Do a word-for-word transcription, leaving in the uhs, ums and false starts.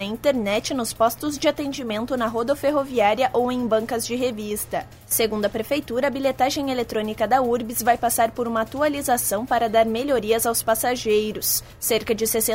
na internet, nos postos de atendimento, na rodoferroviária ou em bancas de revista. Segundo a Prefeitura, a bilhetagem eletrônica da Urbs vai passar por uma atualização para dar melhorias aos passageiros. Cerca de sessenta